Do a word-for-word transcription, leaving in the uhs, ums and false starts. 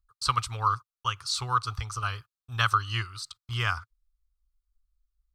so much more like swords and things that I never used. Yeah.